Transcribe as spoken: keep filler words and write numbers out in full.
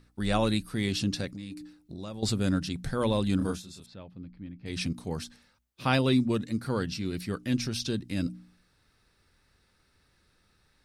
reality creation technique, levels of energy, parallel universes of self in the communication course. Highly would encourage you, if you're interested in